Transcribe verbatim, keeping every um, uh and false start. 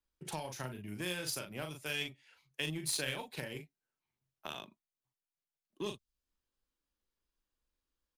tall trying to do this, that, and the other thing. And you'd say, okay, um, look,